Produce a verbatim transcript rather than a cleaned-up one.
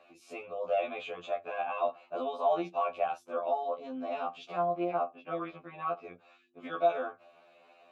single day. Make sure to check that out. As well as all these podcasts. They're all in the app. Just download the app. There's no reason for you not to. If you're better